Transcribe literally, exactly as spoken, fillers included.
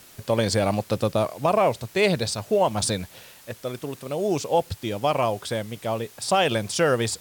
että olin siellä, mutta tota, varausta tehdessä huomasin, että oli tullut tämmöinen uusi optio varaukseen, mikä oli Silent Service